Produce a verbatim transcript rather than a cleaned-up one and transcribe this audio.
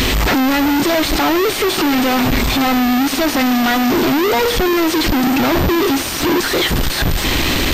Ja, sind Sie erstaunlich, wie schnell der Herr Minister seine Meinung ändert, wenn er sich mit Leuten ins Ziel trifft.